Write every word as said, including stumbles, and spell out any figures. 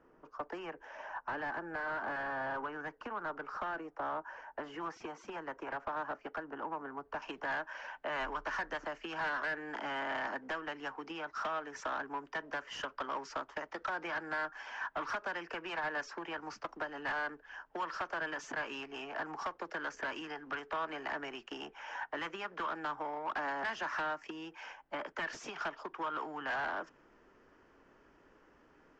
خطير على أن ويذكرنا بالخارطة الجيوسياسية التي رفعها في قلب الأمم المتحدة وتحدث فيها عن الدولة اليهودية الخالصة الممتدة في الشرق الأوسط. في اعتقادي أن الخطر الكبير على سوريا المستقبل الآن هو الخطر الإسرائيلي، المخطط الإسرائيلي البريطاني الأمريكي الذي يبدو أنه نجح في ترسيخ الخطوة الأولى